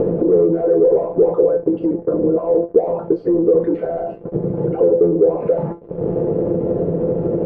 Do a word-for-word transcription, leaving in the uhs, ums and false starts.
Knowing that they will walk away and keep them, and I'll walk the same broken path and hope and walk back.